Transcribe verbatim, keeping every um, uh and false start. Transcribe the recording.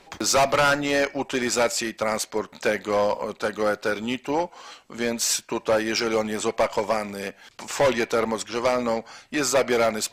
zabranie utylizacji i transport tego, tego eternitu, więc tutaj jeżeli on jest opakowany w folię termozgrzewalną, jest zabierany z